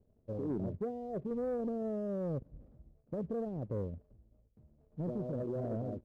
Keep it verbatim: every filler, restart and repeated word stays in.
Sì, ciao Simone! Ben trovato! Non ci sei?